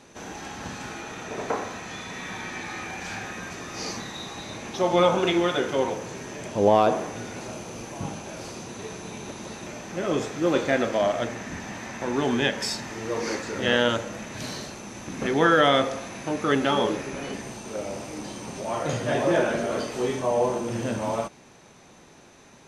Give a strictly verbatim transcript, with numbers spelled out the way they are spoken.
So well, how many were there total? A lot. Yeah, it was really kind of a, a, a real mix. A real mix. Yeah. yeah. They were uh, hunkering down. Uh, water.